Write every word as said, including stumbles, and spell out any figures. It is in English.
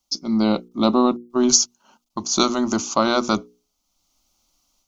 in their laboratories, observing the fire that